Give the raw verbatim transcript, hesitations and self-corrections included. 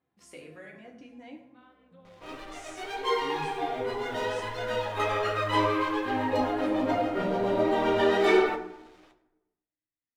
Savoring it, do you think?